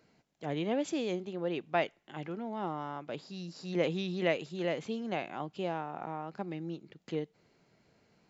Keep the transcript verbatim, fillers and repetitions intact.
ya they never say anything about it but I don't know ah but he he like he he like he like saying like okay ah uh come and meet to clear